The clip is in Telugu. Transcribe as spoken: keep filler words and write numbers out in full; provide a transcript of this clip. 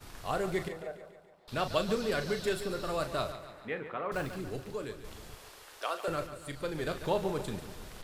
ఆరోగ్య కేంద్రానికి నా బంధువుని అడ్మిట్ చేసుకున్న తర్వాత నేను కలవడానికి ఒప్పుకోలేదు. దాంతో నాకు సిబ్బంది మీద కోపం వచ్చింది.